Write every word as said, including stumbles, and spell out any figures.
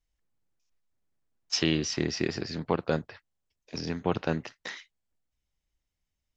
Sí, sí, sí, eso es importante. Eso es importante.